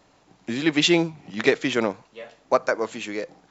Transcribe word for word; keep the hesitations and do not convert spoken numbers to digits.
Usually fishing, you get fish or no? Yeah. What type of fish you get?